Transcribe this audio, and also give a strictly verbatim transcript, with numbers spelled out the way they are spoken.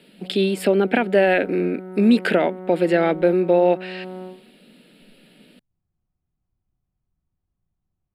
są naprawdę mikro, powiedziałabym, bo